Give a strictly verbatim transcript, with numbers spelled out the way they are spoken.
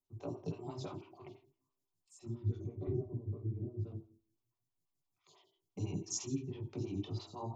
Eh, sí, pero es peligroso